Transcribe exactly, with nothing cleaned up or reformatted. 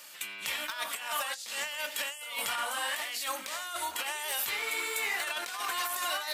I got that champagne and your bubble bath.